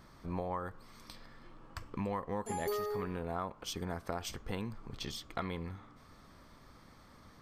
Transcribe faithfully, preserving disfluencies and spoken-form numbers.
more more more connections coming in and out, so you're gonna have faster ping, which is, I mean,